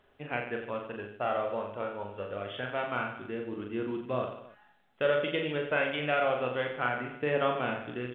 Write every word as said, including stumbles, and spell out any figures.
این خط فاصله سرابان تا امامزاده هاشم و محدوده ورودی رودبار. ترافیک نیمه سنگین در آزادراه پردیس تهران محدوده